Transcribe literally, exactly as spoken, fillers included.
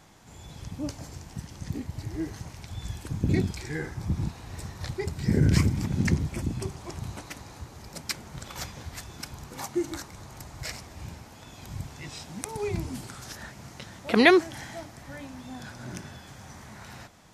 Good girl. Good girl. It's snowing. Come to him.